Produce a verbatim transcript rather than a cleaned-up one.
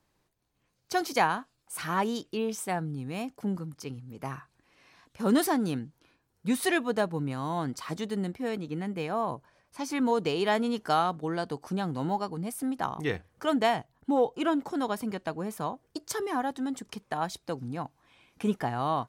청취자 사이일삼님의 궁금증입니다. 변호사님, 뉴스를 보다 보면 자주 듣는 표현이긴 한데요. 사실 뭐 내일 아니니까 몰라도 그냥 넘어가곤 했습니다. 예. 그런데 뭐 이런 코너가 생겼다고 해서 이참에 알아두면 좋겠다 싶더군요. 그러니까요.